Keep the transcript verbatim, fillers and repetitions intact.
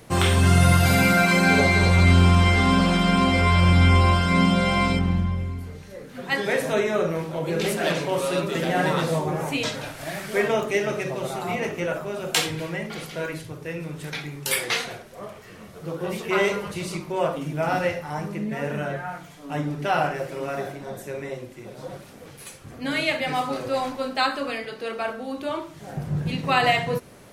Questo io non, ovviamente non posso impegnare nessuno. Sì. Quello che, lo che posso dire è che la cosa per il momento sta riscuotendo un certo interesse. Dopodiché ci si può attivare anche per aiutare a trovare finanziamenti. Noi abbiamo avuto un contatto con il dottor Barbuto, il quale è positivo.